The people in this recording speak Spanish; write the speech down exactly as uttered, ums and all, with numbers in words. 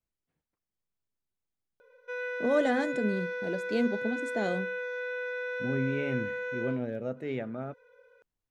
Hola Anthony, a los tiempos, ¿cómo has estado? Muy bien, y bueno, de verdad te llamaba.